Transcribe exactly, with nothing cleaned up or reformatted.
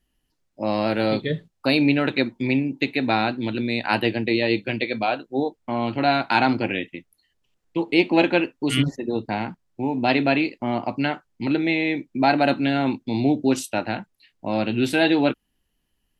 और अ, ठीक है। कई मिनट के मिनट के बाद, मतलब मैं आधे घंटे या एक घंटे के बाद वो अ, थोड़ा आराम कर रहे थे। तो एक वर्कर उसमें हम्म। से जो था, वो बारी बारी अपना, मतलब मैं बार बार अपना मुंह पोंछता था। और दूसरा जो वर्कर